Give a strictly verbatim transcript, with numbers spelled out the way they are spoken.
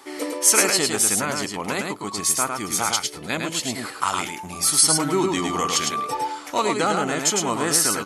Sreće da se nađe po neko ko će stati u zaštitu nemoćnih, ali nisu samo ljudi ugroženi. Ovih dana ne čujemo vesele